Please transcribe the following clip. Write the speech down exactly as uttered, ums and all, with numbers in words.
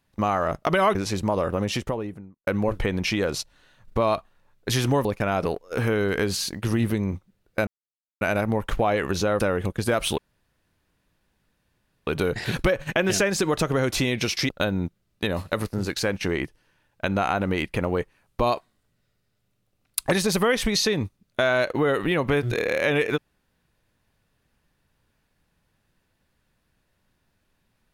Mara. I mean, arguably it's his mother. I mean, she's probably even in more pain than she is, but she's more of like an adult who is grieving in, in a more quiet, reserved area, because they absolutely do. But in the yeah. sense that we're talking about how teenagers treat, and you know, everything's accentuated in that animated kind of way. But it just, it's a very sweet scene uh, where, you know, but and it,